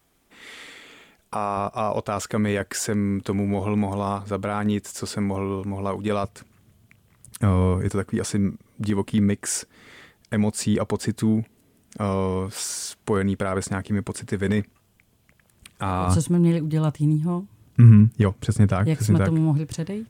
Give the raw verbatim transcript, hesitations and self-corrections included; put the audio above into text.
a, a otázkami, jak jsem tomu mohl, mohla zabránit, co jsem mohl, mohla udělat. Je to takový asi divoký mix emocí a pocitů, spojený právě s nějakými pocity viny. A co jsme měli udělat jinýho? Mm-hmm, jo, přesně tak. Jak přesně jsme tak. tomu mohli předejít?